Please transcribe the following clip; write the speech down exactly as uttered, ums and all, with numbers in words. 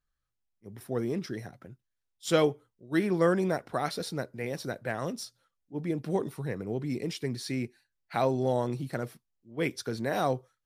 you know, before the injury happened. So relearning that process and that dance and that balance will be important for him. And it will be interesting to see how long he kind of waits. Because now